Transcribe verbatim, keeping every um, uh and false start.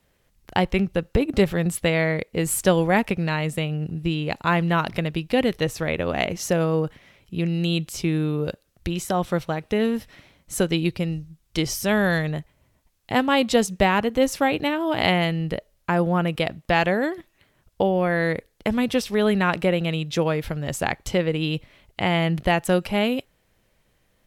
I think the big difference there is still recognizing the I'm not going to be good at this right away. So you need to be self-reflective so that you can discern, am I just bad at this right now and I want to get better? Or am I just really not getting any joy from this activity and that's okay?